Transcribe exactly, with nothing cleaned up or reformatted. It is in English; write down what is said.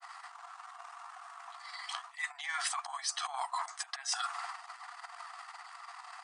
You knew of the boy's talk with the desert.